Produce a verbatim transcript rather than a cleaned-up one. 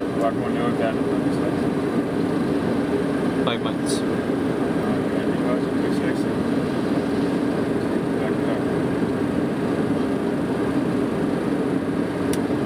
About one year can Five months.